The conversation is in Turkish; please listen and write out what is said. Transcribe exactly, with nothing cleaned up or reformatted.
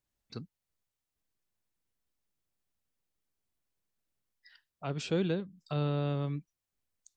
Abi şöyle, eee,